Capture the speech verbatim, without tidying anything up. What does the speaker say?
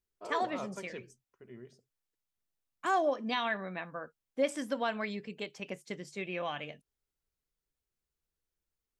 television oh, wow. series. Pretty recent. Oh, now I remember. This is the one where you could get tickets to the studio audience.